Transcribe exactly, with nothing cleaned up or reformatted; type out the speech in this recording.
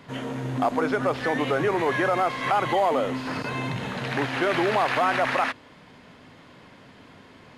A apresentação do Danilo Nogueira nas argolas, buscando uma vaga para